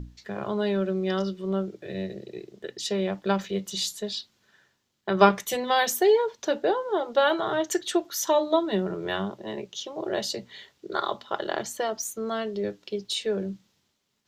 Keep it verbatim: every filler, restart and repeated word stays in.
Ona yorum yaz, buna e, şey yap, laf yetiştir. E, vaktin varsa yap tabii ama ben artık çok sallamıyorum ya. Yani kim uğraşacak? Ne yaparlarsa yapsınlar diyor, geçiyorum.